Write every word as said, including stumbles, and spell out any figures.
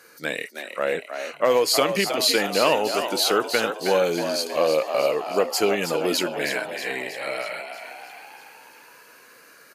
snake, right? Although some people say no, that the serpent was a, a reptilian, a lizard man, a uh,